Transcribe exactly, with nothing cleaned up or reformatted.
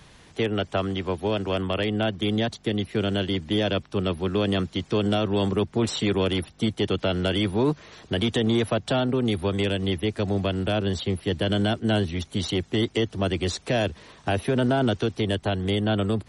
Terina tamin'ny vaovao androany maraina dia niatrika ny fiorana lehibe ara-potoana voalohany amin'ity taona roa amby roapolo sy roa arivo ity teto Antananarivo nandritra ny efatrandro ny voameran'ny veka momba ny rariny sy ny fiadanana na ny Justice P eto Madagasikara. Fionana natao teny Tanimena nanomboka